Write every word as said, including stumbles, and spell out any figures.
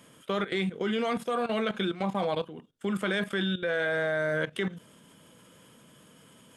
فطار ايه؟ قول لي نوع الفطار وانا اقول لك المطعم على طول. فول، فلافل، آه، كبده.